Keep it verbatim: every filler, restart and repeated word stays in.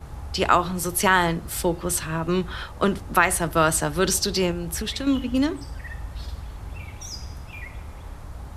die auch einen sozialen Fokus haben und vice versa. Würdest du dem zustimmen, Regine?